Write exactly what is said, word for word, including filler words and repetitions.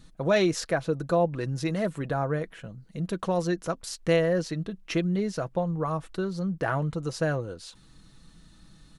Away scattered the goblins in every direction, into closets upstairs, into chimneys, up on rafters, and down to the cellars.